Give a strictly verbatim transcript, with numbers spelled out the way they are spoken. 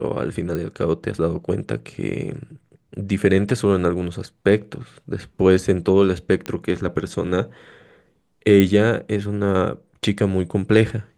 o al final y al cabo te has dado cuenta que diferentes solo en algunos aspectos. Después, en todo el espectro que es la persona, ella es una chica muy compleja